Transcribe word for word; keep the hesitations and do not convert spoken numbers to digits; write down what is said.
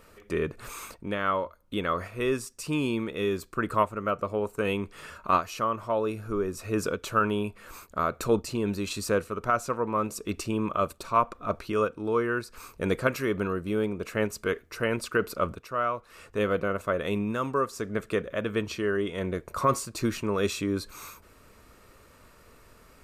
did. Now, you know, his team is pretty confident about the whole thing. Uh, Sean Hawley, who is his attorney, uh, told T M Z, she said, for the past several months, a team of top appellate lawyers in the country have been reviewing the transp- transcripts of the trial. They have identified a number of significant evidentiary and constitutional issues